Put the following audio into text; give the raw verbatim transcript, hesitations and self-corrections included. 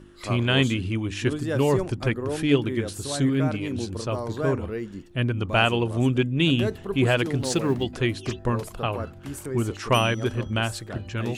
eighteen ninety, he was shifted north to take the field against the Sioux Indians in South Dakota, and in the Battle of Wounded Knee, he had a considerable taste of burnt powder with a tribe that had massacred General